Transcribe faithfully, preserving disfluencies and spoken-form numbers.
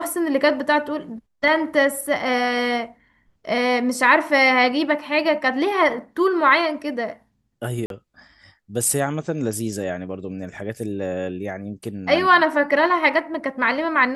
محسن اللي كانت بتاعت تقول ده انت س... آه... آه... مش عارفة هجيبك حاجة، كانت ليها طول معين كده. ايوه، بس هي عامة لذيذة يعني، برضو من الحاجات اللي اللي يعني يمكن. ايوه انا فاكره لها حاجات ما كانت معلمة مع